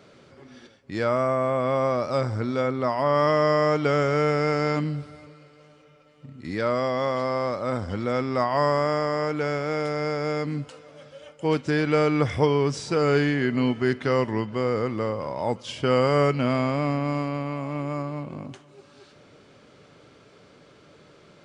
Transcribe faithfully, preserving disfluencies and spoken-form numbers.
يا أهل العالم يا أهل العالم قتل الحسين بكربلاء عطشانا